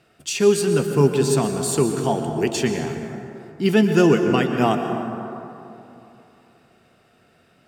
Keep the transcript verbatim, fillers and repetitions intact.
chosen to focus on the so-called witching app, even though it might not